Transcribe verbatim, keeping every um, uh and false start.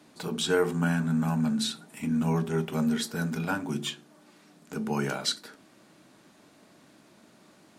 To observe men and omens in order to understand the language? The boy asked.